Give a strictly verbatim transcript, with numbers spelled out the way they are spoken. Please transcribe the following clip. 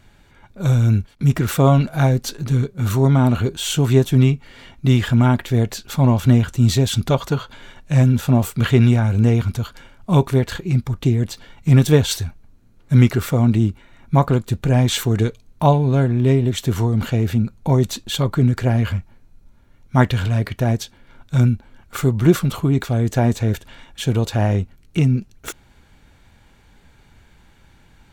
Een microfoon uit de voormalige Sovjet-Unie die gemaakt werd vanaf negentien zesentachtig en vanaf begin jaren negentig ook werd geïmporteerd in het Westen. Een microfoon die makkelijk de prijs voor de allerlelijkste vormgeving ooit zou kunnen krijgen, maar tegelijkertijd een verbluffend goede kwaliteit heeft, zodat hij in